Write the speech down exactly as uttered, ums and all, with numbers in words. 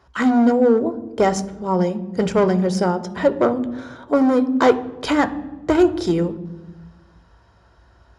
I know, gasped Polly, controlling herself. I won't. Only I can't thank you.